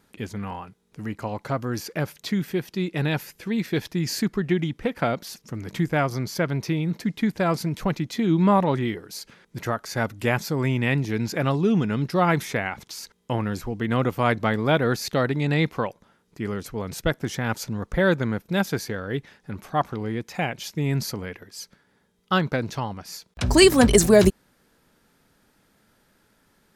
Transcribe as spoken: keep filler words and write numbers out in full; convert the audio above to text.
isn't on. The recall covers F two fifty and F three fifty Super Duty pickups from the two thousand seventeen to two thousand twenty-two model years. The trucks have gasoline engines and aluminum drive shafts. Owners will be notified by letter starting in April. Dealers will inspect the shafts and repair them if necessary and properly attach the insulators. I'm Ben Thomas. Cleveland is where the